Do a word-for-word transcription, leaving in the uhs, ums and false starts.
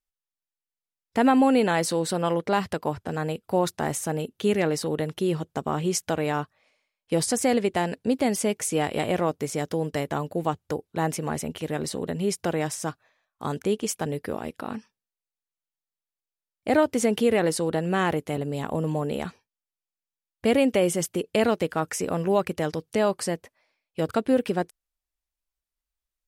Tämä moninaisuus on ollut lähtökohtanani koostaessani kirjallisuuden kiihottavaa historiaa, jossa selvitän, miten seksiä ja eroottisia tunteita on kuvattu länsimaisen kirjallisuuden historiassa antiikista nykyaikaan. Eroottisen kirjallisuuden määritelmiä on monia. Perinteisesti erotikaksi on luokiteltu teokset, jotka pyrkivät